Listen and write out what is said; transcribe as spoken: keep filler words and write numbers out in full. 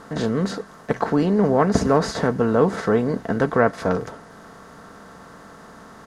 Legend: a queen once lost her beloved ring in the Grabfeld.